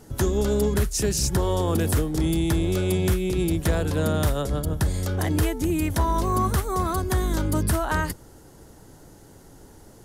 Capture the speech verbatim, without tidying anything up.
دور چشمان تو میگردم، من یه دیوانم با تو.